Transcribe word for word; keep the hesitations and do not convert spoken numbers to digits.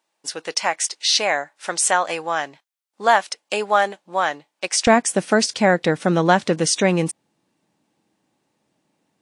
with the text share from cell A one. Left, A one, one, extracts the first character from the left of the string in